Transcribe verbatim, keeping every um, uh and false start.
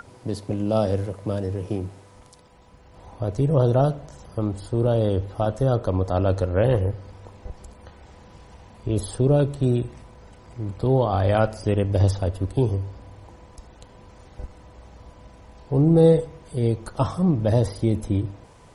बिस्मिल्लाहिर्रहमानिर्रहीम। ख़वातीन व हज़रात, हम सूरह फातिहा का मुताला कर रहे हैं। इस सूरह की दो आयात ज़ेर बहस आ चुकी हैं। उनमें एक अहम बहस ये थी